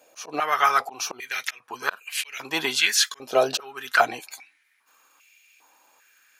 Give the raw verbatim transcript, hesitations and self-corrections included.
una vegada consolidat el poder, foren dirigits contra el jou britànic.